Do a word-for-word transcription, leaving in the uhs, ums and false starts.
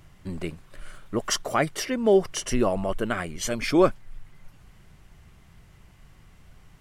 Ending. Looks quite remote to your modern eyes, I'm sure.